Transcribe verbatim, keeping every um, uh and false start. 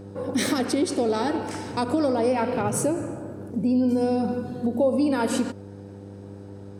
acești olari, acolo la ei acasă, din Bucovina și